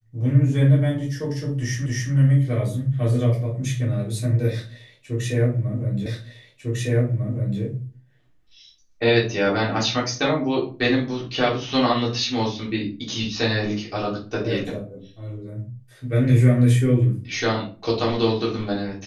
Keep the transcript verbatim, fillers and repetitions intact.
Bunun üzerine bence çok çok düşün, düşünmemek lazım. Hazır atlatmışken abi sen de çok şey yapma bence. Çok şey yapma bence. Evet ya, ben açmak istemem. Bu benim bu kabus son anlatışım olsun, bir iki üç senelik aralıkta Evet diyelim. abi harbiden. Ben de şu anda şey oldum. Şu an kotamı doldurdum ben, evet.